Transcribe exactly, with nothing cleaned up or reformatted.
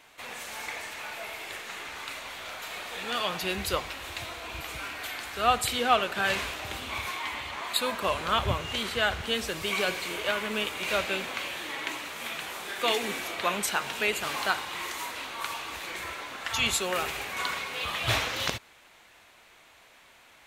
我们要往前走，走到七号的开出口，然后往地下天省地下街，要那边一大堆购物广场，非常大。据说啦。